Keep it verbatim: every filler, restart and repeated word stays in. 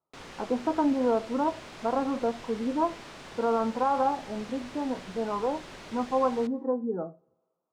Aquesta candidatura va resultar escollida, però d'entrada Enric Genovés no fou elegit regidor.